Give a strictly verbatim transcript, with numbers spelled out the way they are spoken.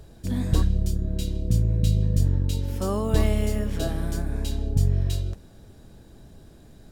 forever.